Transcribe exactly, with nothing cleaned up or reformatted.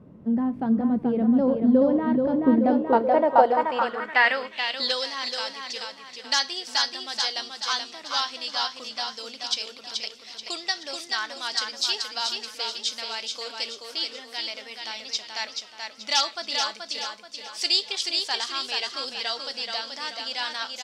సంగమ తీరంలో లోలార్కకుండం పక్కన కొలువుతీరి ఉంటారు లోలార్కాదిత్యుడు. నది సంగమ జలం అంతర్వాహినిగా కుండంలోనికి చేరుకుంటాయి. కుండంలో స్నానమాచరించి స్వామిని సేవించిన వారి కోరికలు తీవ్రంగా నెరవేరుతాయని చెప్తారు. ద్రౌపది ఆదిత్యుడు శ్రీకృష్ణుని సలహా మేరకు ద్రౌపది గంగా తీరాన